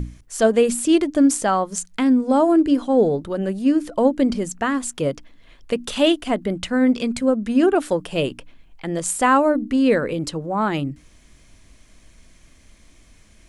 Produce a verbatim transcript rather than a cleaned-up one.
So they seated themselves, and lo and behold, when the youth opened his basket, the cake had been turned into a beautiful cake, and the sour beer into wine.